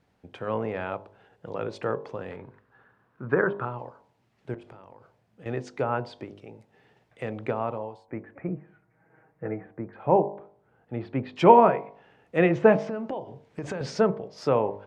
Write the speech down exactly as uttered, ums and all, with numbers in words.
and turn on the app and let it start playing, there's power. There's power. And it's God speaking. And God always speaks peace. And he speaks hope. And he speaks joy. And it's that simple. It's that simple. So